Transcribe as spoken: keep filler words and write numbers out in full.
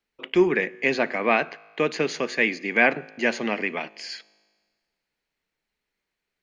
L'octubre és acabat, tots els ocells d'hivern ja són arribats.